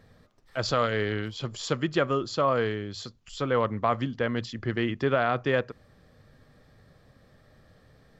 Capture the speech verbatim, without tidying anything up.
Altså, øh, så, så vidt jeg ved, så, øh, så, så laver den bare vild damage i PvE. Det der er, det er, at